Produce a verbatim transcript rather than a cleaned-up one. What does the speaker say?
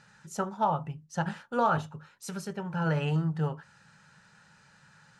Isso é um hobby, sabe? Lógico, se você tem um talento